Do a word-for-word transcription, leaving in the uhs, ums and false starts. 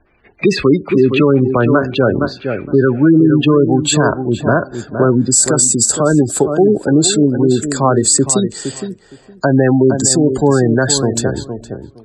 This week we are joined by Matt Jones. We had a really enjoyable chat with Matt where we discussed his time in football, initially with Cardiff City and then with the Singaporean national team.